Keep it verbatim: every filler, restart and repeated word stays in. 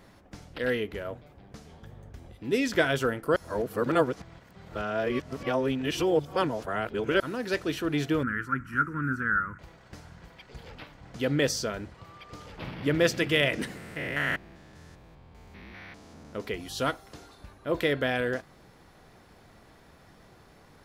There you go. And these guys are incredible. Uh, initial funnel. I'm not exactly sure what he's doing there. He's like juggling his arrow. You missed, son. You missed again. Okay, you suck. Okay, batter.